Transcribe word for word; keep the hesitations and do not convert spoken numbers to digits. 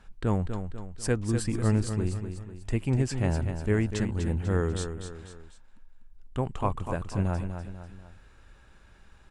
Don't, said Lucy earnestly, taking his hand very gently in hers. Don't talk of that tonight.